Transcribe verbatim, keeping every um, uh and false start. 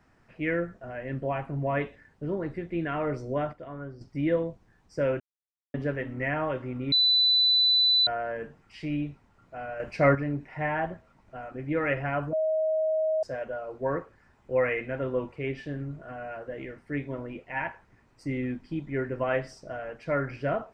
here uh, in black and white. There's only fifteen hours left on this deal, so take advantage of it now if you need a Qi uh, charging pad. Um, if you already have one at uh, work or another location uh, that you're frequently at to keep your device uh, charged up,